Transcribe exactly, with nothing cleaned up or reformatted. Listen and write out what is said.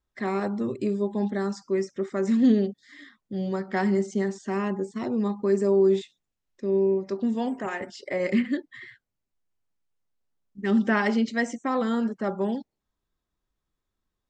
mercado e vou comprar umas coisas pra fazer um, uma carne assim assada, sabe? Uma coisa hoje. Tô, tô com vontade. É. Então tá, a gente vai se falando, tá bom?